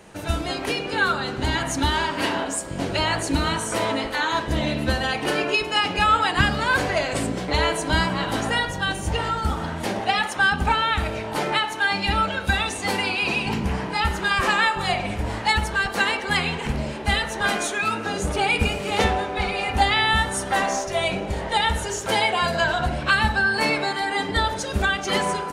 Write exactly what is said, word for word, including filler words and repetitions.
So keep going, that's my house, that's my Senate, I paid for that. Can you keep that going? I love this. That's my house, that's my school, that's my park, that's my university, that's my highway, that's my bike lane, that's my troopers taking care of me, that's my state, that's the state I love. I believe in it enough to participate.